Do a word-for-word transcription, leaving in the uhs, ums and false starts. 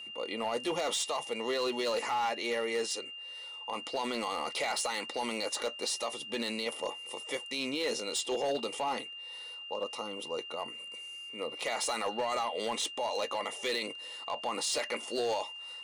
But, you know, I do have stuff in really, really hard areas and on plumbing, on uh, cast iron plumbing that's got this stuff. It's been in there for, for fifteen years and it's still holding fine. A lot of times, like, um, you know, the cast iron will rot out in one spot, like on a fitting up on the second floor